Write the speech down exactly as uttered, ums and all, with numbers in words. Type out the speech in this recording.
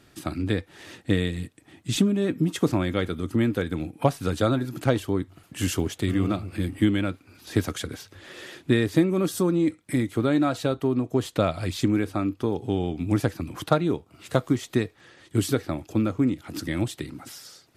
さんで、えー、石牟美智子さんを描いたドキュメンタリーでも早稲田ジャーナリズム大賞を受賞しているような、うん、えー、有名な制作者です。で、戦後の思想に、えー、巨大な足跡を残した石牟さんと森崎さんのふたりを比較して吉崎さんはこんなふうに発言をしています。